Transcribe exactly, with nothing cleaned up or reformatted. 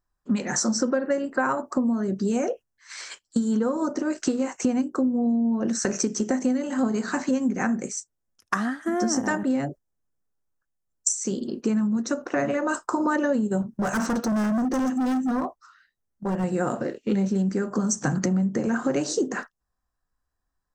Mira, son súper delicados como de piel. Y lo otro es que ellas tienen como, los salchichitas tienen las orejas bien grandes. Entonces Ah, también, sí, tienen muchos problemas como al oído. Bueno, afortunadamente las mías no. Bueno, yo les limpio constantemente las orejitas.